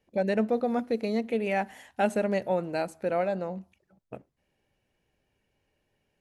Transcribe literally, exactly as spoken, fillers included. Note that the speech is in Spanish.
Cuando era un poco más pequeña quería hacerme ondas, pero ahora no.